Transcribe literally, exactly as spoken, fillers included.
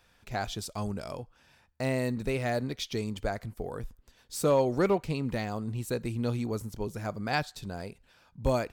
Cassius Ohno, and they had an exchange back and forth. So Riddle came down and he said that he knew he wasn't supposed to have a match tonight, but